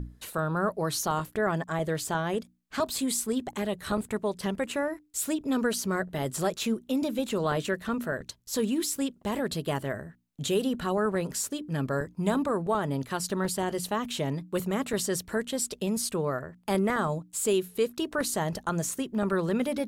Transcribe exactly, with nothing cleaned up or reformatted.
Firmer or softer on either side? Helps you sleep at a comfortable temperature? Sleep Number smart beds let you individualize your comfort, so you sleep better together. J D Power ranks Sleep Number number one in customer satisfaction with mattresses purchased in-store. And now, save fifty percent on the Sleep Number limited